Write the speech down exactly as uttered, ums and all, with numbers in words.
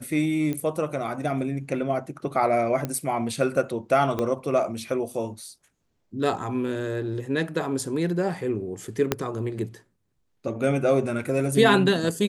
في فتره كانوا قاعدين عمالين يتكلموا على التيك توك على واحد اسمه عم شلتت وبتاع، انا جربته، لا مش حلو خالص. لا عم اللي هناك ده عم سمير ده حلو، والفطير بتاعه جميل جدا. طب جامد قوي ده، انا كده لازم في يوم. عند في